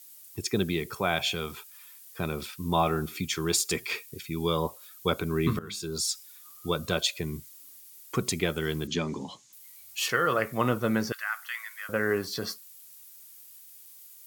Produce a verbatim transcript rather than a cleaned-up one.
it's going to be a clash of kind of modern futuristic, if you will, weaponry mm-hmm. versus what Dutch can put together in the jungle. Sure. Like one of them is adapting and the other is just